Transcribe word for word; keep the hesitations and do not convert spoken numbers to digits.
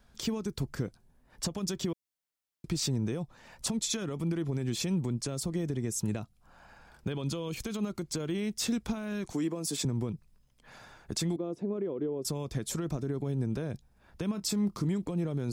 키워드 토크. 첫 번째 키워드 피싱인데요. 청취자 여러분들이 보내주신 문자 소개해드리겠습니다. 네, 먼저 휴대전화 끝자리 칠팔구이 번 쓰시는 분. 친구가 생활이 어려워서 대출을 받으려고 했는데 때마침 금융권이라면서